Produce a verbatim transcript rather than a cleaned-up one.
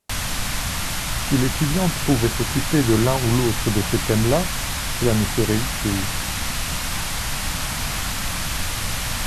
Si l'étudiante pouvait s'occuper de l'un ou l'autre de ces thèmes-là, cela ne serait utile.